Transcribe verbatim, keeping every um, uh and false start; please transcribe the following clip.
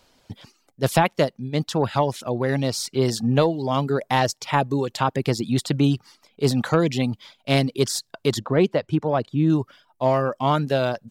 The fact that mental health awareness is no longer as taboo a topic as it used to be is encouraging. And it's it's great that people like you are on the